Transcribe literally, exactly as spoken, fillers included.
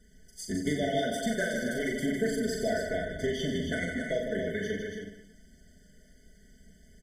Is B one Live's two thousand twenty-two Christmas Choir Competition in Giant Football Division.